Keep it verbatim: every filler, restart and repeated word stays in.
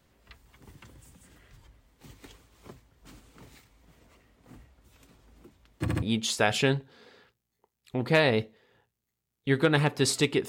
each session. Okay, you're going to have to stick it